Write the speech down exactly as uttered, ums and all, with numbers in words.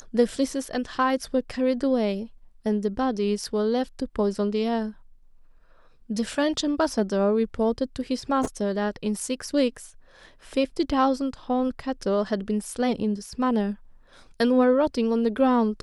The fleeces and hides were carried away, and the bodies were left to poison the air. The French ambassador reported to his master that in six weeks fifty thousand horned cattle had been slain in this manner, and were rotting on the ground